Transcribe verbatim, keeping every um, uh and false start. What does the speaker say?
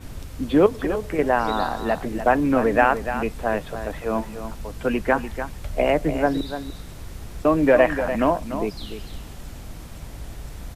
Yo creo que la, la principal novedad de esta exhortación apostólica es principalmente de orejas, ¿no? De,